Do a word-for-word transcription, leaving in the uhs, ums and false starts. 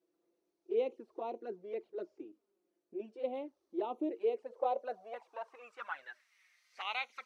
ए x square plus B x plus सी नीचे है, या फिर ए x square plus B x plus सी नीचे माइनस, सारा सब